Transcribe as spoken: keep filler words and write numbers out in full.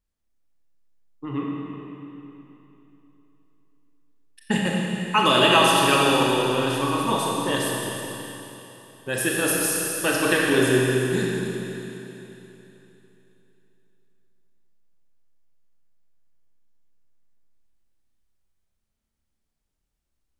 Ah, não, é legal se chegar no, no, no evento e falar, não, só me desce. Daí você faz, faz qualquer coisa aí.